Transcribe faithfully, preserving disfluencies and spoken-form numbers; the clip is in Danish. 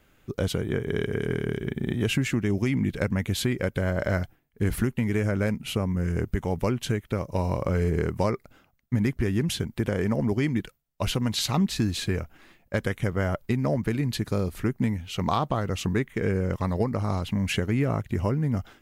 Altså, jeg, jeg synes jo, det er urimeligt, at man kan se, at der er flygtninge i det her land, som øh, begår voldtægter og øh, vold, men ikke bliver hjemsendt. Det der er enormt urimeligt. Og så man samtidig ser, at der kan være enormt velintegrerede flygtninge, som arbejder, som ikke øh, render rundt og har sådan nogle sharia-agtige holdninger,